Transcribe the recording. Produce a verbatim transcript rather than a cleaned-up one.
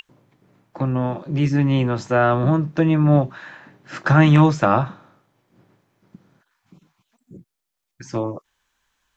このディズニーのさ、もう本当にもう不寛容さ。そう。